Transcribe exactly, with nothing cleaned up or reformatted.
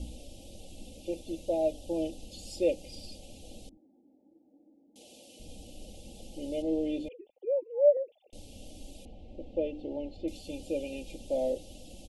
fifty-five point six. Remember, we're using the plates are one sixteenth of an inch apart.